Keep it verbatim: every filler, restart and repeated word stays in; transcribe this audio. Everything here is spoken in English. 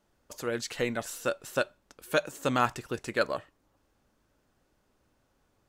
threads kind of th th fit thematically together.